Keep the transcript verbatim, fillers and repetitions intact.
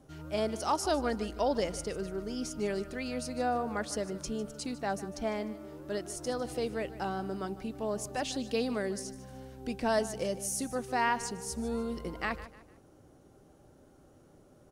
And it's also one of the oldest. It was released nearly three years ago, March seventeenth, two thousand ten, but it's still a favorite um, among people, especially gamers, because it's super fast and smooth and accurate.